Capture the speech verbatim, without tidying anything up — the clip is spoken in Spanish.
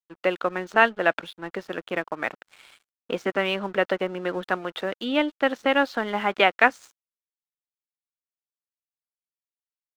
del comensal, de la persona que se lo quiera comer. Este también es un plato que a mí me gusta mucho. Y el tercero son las hallacas.